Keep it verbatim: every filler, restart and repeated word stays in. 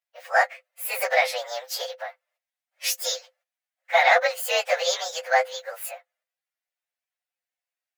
Флаг с изображением черепа. Штиль. Корабль все это время едва двигался.